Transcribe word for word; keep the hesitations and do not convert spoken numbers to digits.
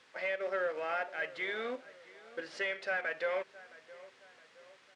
handle her a lot. I do, but at the same time I don't.